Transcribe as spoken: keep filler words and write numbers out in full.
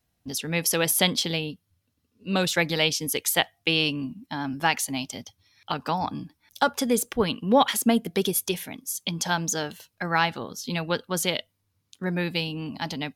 is removed. So essentially, most regulations except being um, vaccinated are gone. Up to this point, what has made the biggest difference in terms of arrivals? You know, what was it removing, I don't know,